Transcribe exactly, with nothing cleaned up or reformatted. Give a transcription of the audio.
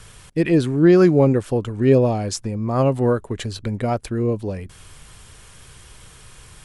It is really wonderful to realize the amount of work which has been got through of late.